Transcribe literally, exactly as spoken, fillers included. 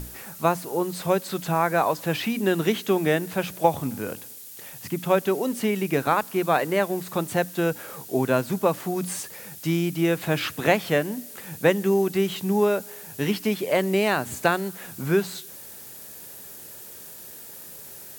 was uns heutzutage aus verschiedenen Richtungen versprochen wird. Es gibt heute unzählige Ratgeber, Ernährungskonzepte oder Superfoods, die dir versprechen, wenn du dich nur richtig ernährst, dann wirst